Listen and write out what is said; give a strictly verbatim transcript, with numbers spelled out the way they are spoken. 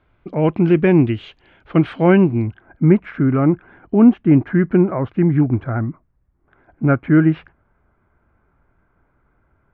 Orten lebendig, von Freunden, Mitschülern und den Typen aus dem Jugendheim. Natürlich